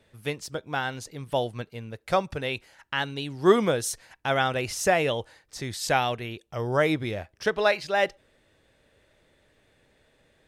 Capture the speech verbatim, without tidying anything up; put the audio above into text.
Vince McMahon's involvement in the company and the rumors around a sale to Saudi Arabia. Triple H led